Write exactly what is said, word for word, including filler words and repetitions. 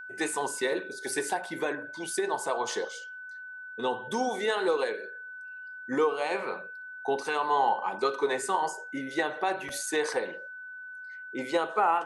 est essentiel parce que c'est ça qui va le pousser dans sa recherche. Maintenant, d'où vient le rêve? Le rêve, contrairement à d'autres connaissances, il ne vient pas du sechel. Il ne vient pas